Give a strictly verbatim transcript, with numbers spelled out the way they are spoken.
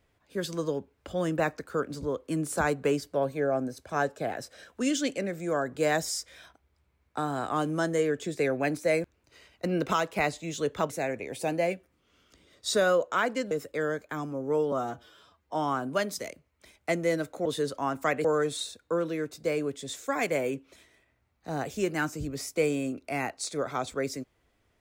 Here's a little pulling back the curtains, a little inside baseball here on this podcast. We usually interview our guests uh, on Monday or Tuesday or Wednesday, and then the podcast usually published Saturday or Sunday. So I did with Eric Almirola on Wednesday. And then, of course, is on Friday. Earlier today, which is Friday, uh, he announced that he was staying at Stewart-Haas Racing.